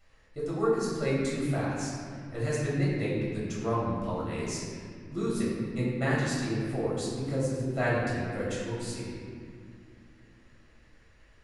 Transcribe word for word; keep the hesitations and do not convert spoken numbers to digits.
If the work is played too fast and has been nicknamed the drum polonaise, losing in majesty and force because of vanity and virtuosity.